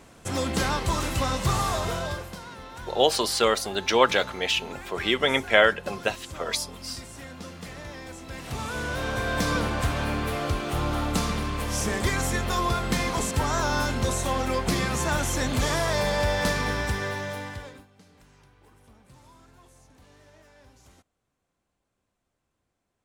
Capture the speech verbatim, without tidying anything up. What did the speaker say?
Also serves on the Georgia Commission for Hearing Impaired and Deaf Persons.